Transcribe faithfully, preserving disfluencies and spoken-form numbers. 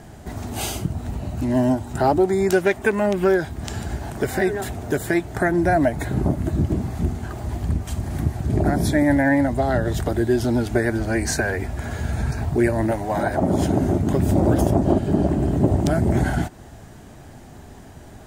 Yeah, probably the victim of the the fake the fake pandemic. Not saying there ain't a virus, but it isn't as bad as they say. We all know why it was put forth. But